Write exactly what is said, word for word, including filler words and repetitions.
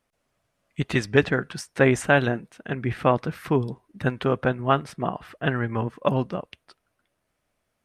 It is better to stay silent and be thought a fool than to open one's mouth and remove all doubt.